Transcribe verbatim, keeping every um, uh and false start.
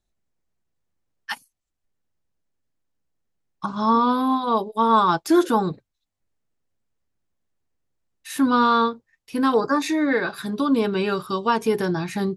哦，哇，这种是吗？天呐，我倒是很多年没有和外界的男生